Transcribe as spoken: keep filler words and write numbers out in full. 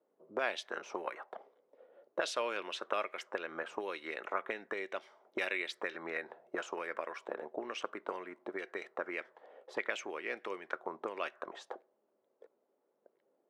Väestönsuojat. Tässä ohjelmassa tarkastelemme suojien rakenteita, järjestelmien ja suojavarusteiden kunnossapitoon liittyviä tehtäviä sekä suojien toimintakuntoon laittamista.